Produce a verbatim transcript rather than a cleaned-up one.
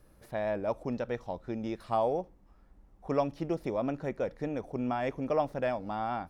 แฟนแล้วคุณจะไปขอคืนดีเขาคุณลองคิดดูสิว่ามันเคยเกิดขึ้นกับคุณไหมคุณก็ลองแสดงออกมา